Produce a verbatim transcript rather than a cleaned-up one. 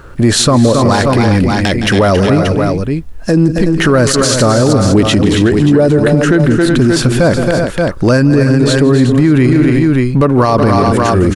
It is somewhat lacking in actuality, and the picturesque style in which it is written rather contributes to this effect, lending the story's beauty, but robbing it of truth.